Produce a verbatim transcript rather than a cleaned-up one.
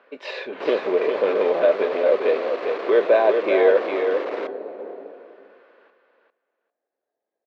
Wait, I don't know what happened. Okay, okay. We're back We're here. Back here.